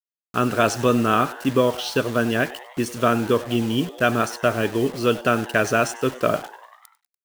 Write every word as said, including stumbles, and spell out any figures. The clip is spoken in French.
Andras Bodnar, Tibor Chervaniak, Istvan Gorgeni, Tamas Farago, Zoltan Kazas, Docteur